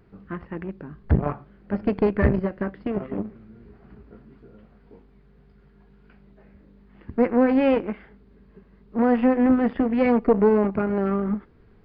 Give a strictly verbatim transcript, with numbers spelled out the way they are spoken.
Ah, ça vient pas. Ah. Parce que quelqu'un les a capsés aussi. Mais vous voyez, moi je ne me souviens que bon, pendant